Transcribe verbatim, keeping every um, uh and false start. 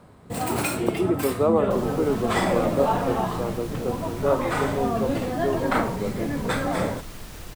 indirimbo zabanje gukorerwa mu Rwanda ukazisanga zidatunganijwe neza mu buryo bw'amagambo.